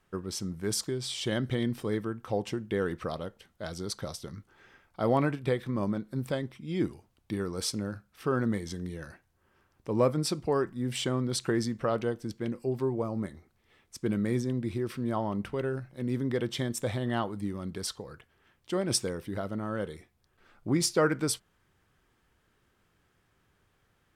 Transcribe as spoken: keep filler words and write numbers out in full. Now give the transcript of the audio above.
with some viscous, champagne-flavored cultured dairy product, as is custom, I wanted to take a moment and thank you, dear listener, for an amazing year. The love and support you've shown this crazy project has been overwhelming. It's been amazing to hear from y'all on Twitter and even get a chance to hang out with you on Discord. Join us there if you haven't already. We started this